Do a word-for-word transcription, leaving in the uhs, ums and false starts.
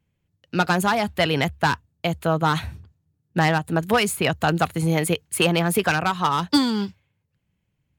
mä kanssa ajattelin, että, että tota, mä en välttämättä voisi sijoittaa, että mä tarvitsin siihen, siihen ihan sikana rahaa. Mm.